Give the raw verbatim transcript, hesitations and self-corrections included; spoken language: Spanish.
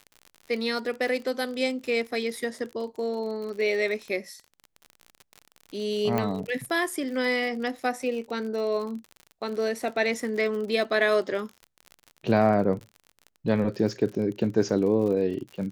tenía otro perrito también que falleció hace poco de, de vejez. Y no, Ah, no es fácil, no es, no es fácil cuando, cuando desaparecen de un día para otro. claro. Ya no tienes que te- quien te salude y quien